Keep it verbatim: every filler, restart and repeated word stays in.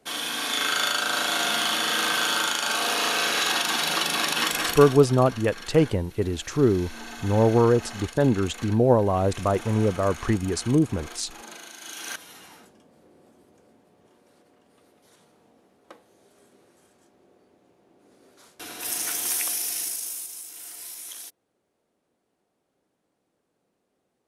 Vicksburg was not yet taken, it is true, nor were its defenders demoralized by any of our previous movements.